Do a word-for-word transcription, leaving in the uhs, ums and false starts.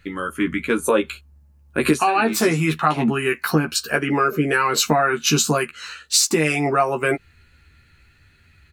Murphy because, like, like I said, oh, I'd say he's probably can... eclipsed Eddie Murphy now as far as just like staying relevant.